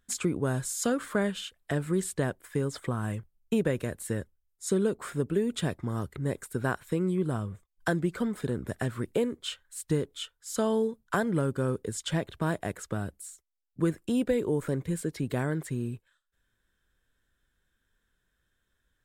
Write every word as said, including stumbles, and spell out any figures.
Streetwear so fresh, every step feels fly. eBay gets it. So look for the blue check mark next to that thing you love. And be confident that every inch, stitch, sole, and logo is checked by experts. With eBay Authenticity Guarantee,